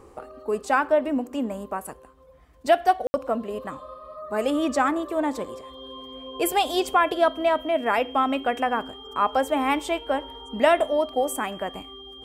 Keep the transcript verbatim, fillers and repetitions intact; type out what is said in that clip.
कोई चाह कर भी मुक्ति नहीं पा सकता जब तक ओथ कंप्लीट ना हो, भले ही जान ही क्यों ना चली जाए। इसमें ईच पार्टी अपने अपने राइट पाम में कट लगाकर आपस में हैंडशेक कर ब्लड ओथ को साइन करते हैं।